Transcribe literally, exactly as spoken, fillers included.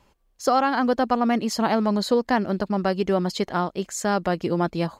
Seorang anggota parlemen Israel mengusulkan untuk membagi dua Masjid Al-Aqsa bagi umat Yahudi